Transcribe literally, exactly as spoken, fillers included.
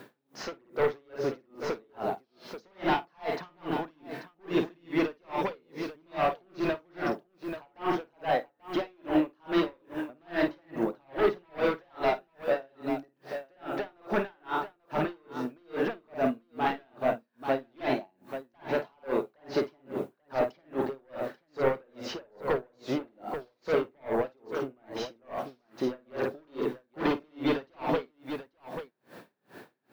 赐给都是耶稣基督赐给他的。所以呢，他也常常鼓励鼓励腓立比的教会，你们要同心的服侍主。他当时他在监狱中，他没有埋怨天主，他为什么我有这样的呃这样这样的困难呢？他没有没有任何的埋怨和和怨言，但是他都感谢天主，他天主给我所有的一切，我够我使用的，所以保罗就充满喜乐。这也也是鼓励鼓励腓立比的教会，腓立比的教会。